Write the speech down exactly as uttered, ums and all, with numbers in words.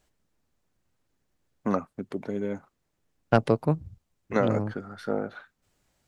No, ni puta idea. ¿Tampoco? Nada, No. que vas a ver.